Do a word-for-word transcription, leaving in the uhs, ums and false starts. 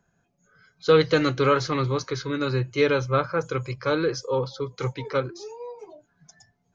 Su hábitat natural son los bosques húmedos de tierras bajas tropicales o subtropicales.